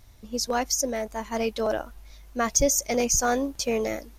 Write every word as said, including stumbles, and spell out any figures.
His wife Samantha had a daughter, Mattis, and a son, Tiernan.